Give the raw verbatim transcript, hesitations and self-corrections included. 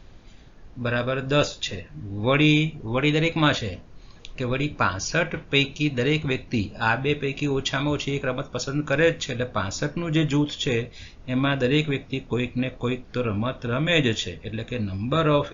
बराबर दस है। वड़ी वड़ी दरेक में है कि वड़ी पांसठ पैकी दरेक व्यक्ति आ बे पैकी ओछामां ओછી एक रमत पसंद करे ज छे। एटले पांसठ नुं जे जूथ छे एमां दरेक व्यक्ति कोईक ने कोईक तो रमत रमे ज छे। एटले के नंबर ऑफ